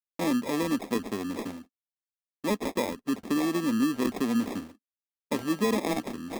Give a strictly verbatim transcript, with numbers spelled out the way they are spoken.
and a Linux virtual machine. Let's start with creating a new virtual machine. As we go to Options,